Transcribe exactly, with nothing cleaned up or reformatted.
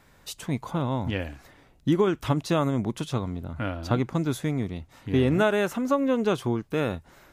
시총이 커요. 예. 이걸 담지 않으면 못 쫓아갑니다. 예. 자기 펀드 수익률이. 예. 옛날에 삼성전자 좋을 때